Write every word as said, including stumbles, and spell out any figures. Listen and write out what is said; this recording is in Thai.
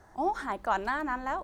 โอ้หายก่อนหน้านั้นแล้ว